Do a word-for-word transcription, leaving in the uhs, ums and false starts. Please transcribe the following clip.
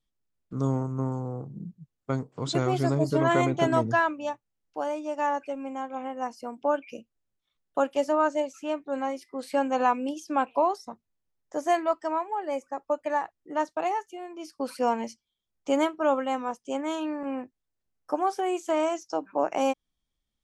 No, no, van- o Yo sea, si pienso una que gente si no una cambia, gente no termina. cambia, puede llegar a terminar la relación. ¿Por qué? Porque eso va a ser siempre una discusión de la misma cosa. Entonces, lo que más molesta, porque la- las parejas tienen discusiones, tienen problemas, tienen, ¿cómo se dice esto?